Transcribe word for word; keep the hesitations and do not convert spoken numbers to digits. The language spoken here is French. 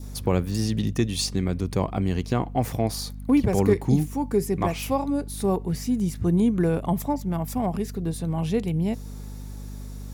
c'est pour la visibilité du cinéma d'auteur américain en France. Oui, parce qu'il faut que ces marche. plateformes soient aussi disponibles en France, mais enfin, on risque de se manger les miettes.